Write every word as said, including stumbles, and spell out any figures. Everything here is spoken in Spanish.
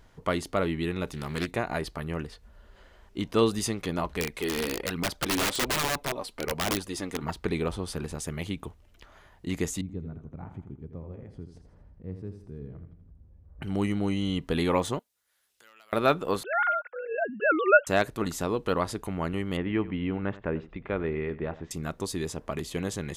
país para vivir en Latinoamérica a españoles. Y todos dicen que no, que, que el más peligroso, bueno, no todos, pero varios dicen que el más peligroso se les hace México. Y que sí, que es narcotráfico y que todo eso es, es este muy, muy peligroso. Pero la verdad, o sea, se ha actualizado, pero hace como año y medio vi una estadística de, de asesinatos y desapariciones en